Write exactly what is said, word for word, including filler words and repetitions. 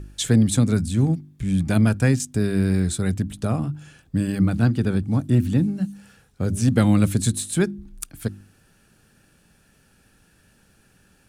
Je fais une émission de radio, puis dans ma tête, c'était, ça aurait été plus tard, mais madame qui est avec moi, Evelyne, a dit, ben on l'a fait tout de suite. Fait